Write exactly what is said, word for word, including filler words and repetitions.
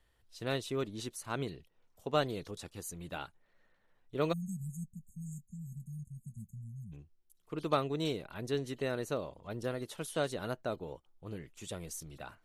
지난 시월 이십삼일 코바니에 도착했습니다. 이런 가 쿠르드 반군이 안전지대 안에서 완전하게 철수하지 않았다고 오늘 주장했습니다.